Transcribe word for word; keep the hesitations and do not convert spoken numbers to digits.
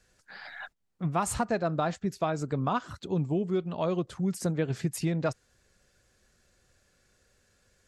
Was hat er dann beispielsweise gemacht und wo würden eure Tools dann verifizieren, dass